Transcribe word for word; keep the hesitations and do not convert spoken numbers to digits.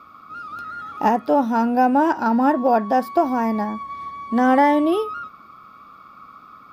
এত হাঙ্গামা আমার বরদাস্ত হয় না। নারায়ণী